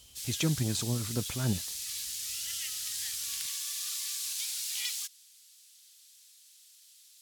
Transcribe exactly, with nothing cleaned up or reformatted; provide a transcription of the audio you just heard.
He's jumping us all over the planet.